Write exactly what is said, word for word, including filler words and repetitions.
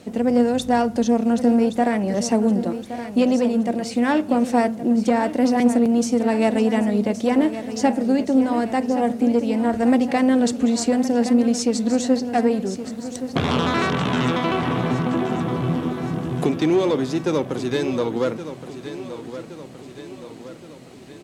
treballadors d'Altos Hornos del Mediterrani, de Sagunto, i a nivell internacional, quan fa ja tres anys de l'inici de la guerra irano-iraquiana, s'ha produït un nou atac de l'artilleria nord-americana en les posicions de les milícies drusses a Beirut. Continua la visita del president del govern.